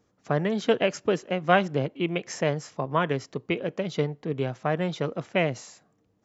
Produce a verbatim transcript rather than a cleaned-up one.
Financial experts advise that it makes sense for mothers to pay attention to their financial affairs.